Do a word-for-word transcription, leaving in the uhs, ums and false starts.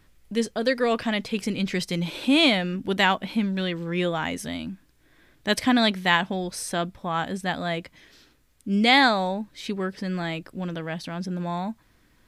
this other girl kind of takes an interest in him without him really realizing. That's kind of like that whole subplot, is that like Nell, she works in like one of the restaurants in the mall,